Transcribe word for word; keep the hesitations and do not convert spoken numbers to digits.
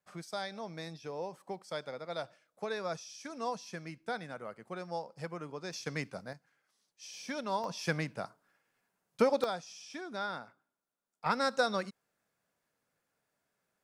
負債の免除を布告されたから、だからこれは主のシェミタになるわけ。これもヘブル語でシェミタね。主のシェミタ。ということは、主があなたの